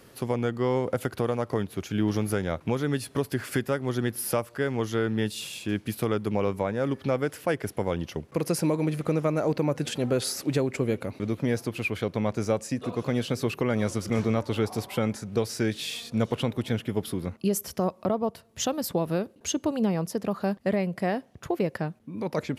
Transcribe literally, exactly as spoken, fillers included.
efektora na końcu, czyli urządzenia. Może mieć prosty chwytak, może mieć ssawkę, może mieć pistolet do malowania lub nawet fajkę spawalniczą. Procesy mogą być wykonywane automatycznie, bez udziału człowieka. Według mnie jest to przyszłość automatyzacji, tylko konieczne są szkolenia ze względu na to, że jest to sprzęt dosyć na początku ciężki w obsłudze. Jest to robot przemysłowy, przypominający trochę rękę człowieka. No tak się